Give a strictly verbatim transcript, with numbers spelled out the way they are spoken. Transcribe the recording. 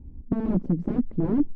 Not exactly.